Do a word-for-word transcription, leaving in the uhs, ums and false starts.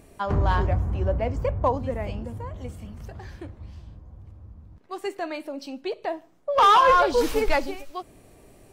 A larga fila deve ser poser ainda. Licença. Vocês também são Team Pita? Lógico, porque a gente...